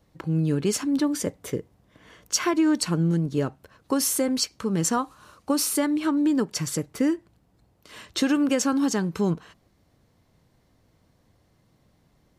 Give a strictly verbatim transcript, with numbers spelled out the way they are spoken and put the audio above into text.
복요리 삼 종 세트, 차류 전문기업 꽃샘 식품에서 꽃샘 현미녹차 세트, 주름 개선 화장품